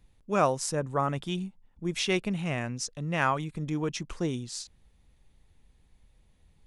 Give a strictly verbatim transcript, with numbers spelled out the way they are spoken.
"Well," said Ronicky, "we've shaken hands, and now you can do what you please."